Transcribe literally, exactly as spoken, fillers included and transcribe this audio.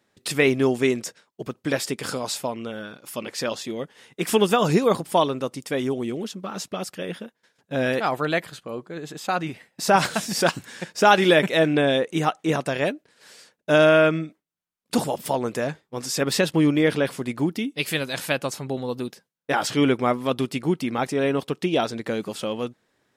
twee nul wint op het plastic gras van, uh, van Excelsior. Ik vond het wel heel erg opvallend dat die twee jonge jongens een basisplaats kregen. Uh, ja, over Lek gesproken. Sadi. Sa- Sa- Sadilek en uh, Ihataren. Um, toch wel opvallend, hè? Want ze hebben zes miljoen neergelegd voor die Guti. Ik vind het echt vet dat Van Bommel dat doet. Ja, schuwelijk. Maar wat doet die Guti? Maakt hij alleen nog tortilla's in de keuken of zo? Wat...